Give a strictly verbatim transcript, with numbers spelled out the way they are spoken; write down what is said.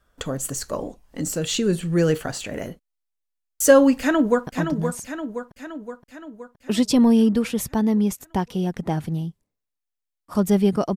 towards this goal. And so she was really frustrated. So we kind of work, kind of work, kind of work, kind of work, kind of work. Życie mojej duszy z Panem jest takie jak dawniej. Chodzę w Jego